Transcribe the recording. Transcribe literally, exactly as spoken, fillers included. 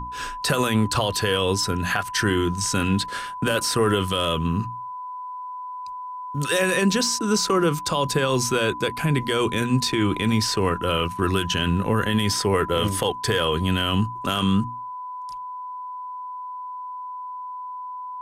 telling tall tales and half-truths and that sort of, um, and, and just the sort of tall tales that, that kind of go into any sort of religion or any sort of mm. folk tale, you know. Um,